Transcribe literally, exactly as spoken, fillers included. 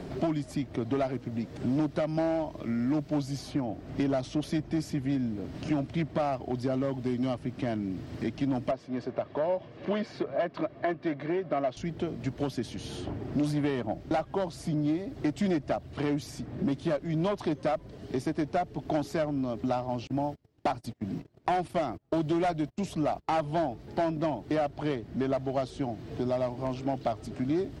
politiques de la République, notamment l'opposition et la société civile qui ont pris part au dialogue de l'Union africaine et qui n'ont pas signé cet accord, puissent être intégrés dans la suite du processus. Nous y veillerons. L'accord signé est une étape réussie, mais qu'il y a une autre étape, et cette étape concerne l'arrangement particulier. Enfin, au-delà de tout cela, avant, pendant et après l'élaboration de l'arrangement particulier,